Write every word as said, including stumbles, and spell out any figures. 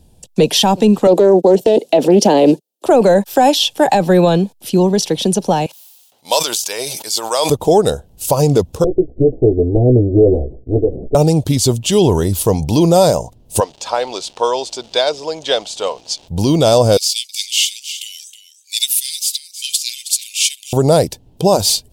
Make shopping Kroger worth it every time. Kroger, fresh for everyone. Fuel restrictions apply. Mother's Day is around the corner. Find the perfect gift for the mom in your life with a stunning piece of jewelry from Blue Nile. From timeless pearls to dazzling gemstones, Blue Nile has something she'll ship overnight. Plus,